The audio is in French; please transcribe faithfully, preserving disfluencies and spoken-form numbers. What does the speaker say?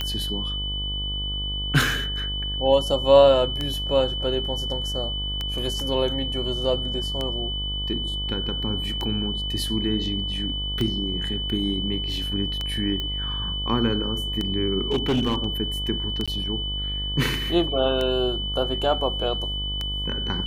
ce soir. Oh, ça va, abuse pas, j'ai pas dépensé tant que ça. Je suis resté dans la limite du raisonnable des cent euros. T'as, t'as pas vu comment tu t'es saoulé, j'ai dû payer, repayer, mec, je voulais te tuer. Oh là là, c'était le open bar en fait, c'était pour toi ce jour. Et bah, t'avais qu'à pas perdre. T'as, t'as